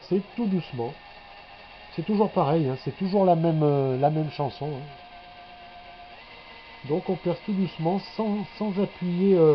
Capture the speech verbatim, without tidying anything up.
C'est tout doucement. C'est toujours pareil, hein, c'est toujours la même, euh, la même chanson. Hein. Donc on perce tout doucement, sans, sans appuyer... Euh,